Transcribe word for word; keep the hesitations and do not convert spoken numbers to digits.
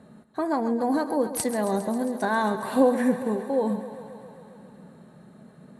항상 운동하고 집에 와서 혼자 거울을 보고